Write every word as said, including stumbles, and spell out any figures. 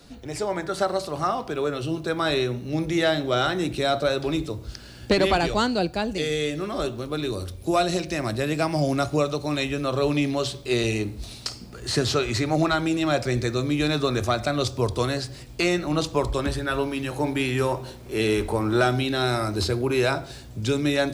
En ese momento se ha rastrojado, pero bueno, eso es un tema de un día en Guadaña y queda otra vez bonito. ¿Pero limpio. ¿Para cuándo, alcalde? Eh, no, no, pues, digo, ¿cuál es el tema? Ya llegamos a un acuerdo con ellos, nos reunimos, eh, se, so, hicimos una mínima de treinta y dos millones donde faltan los portones, en unos portones en aluminio con vidrio, eh, con lámina de seguridad. Dios mediante